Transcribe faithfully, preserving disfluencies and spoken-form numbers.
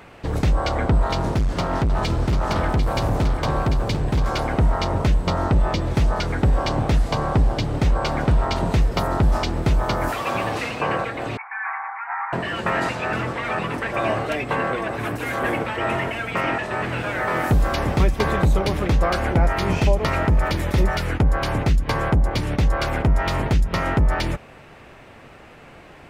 Am I switching to silver for the Clark last week's photo? Please?